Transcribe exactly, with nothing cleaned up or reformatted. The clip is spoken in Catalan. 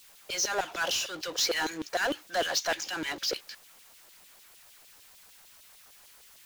és a la part sud-occidental de l'Estat de Mèxic.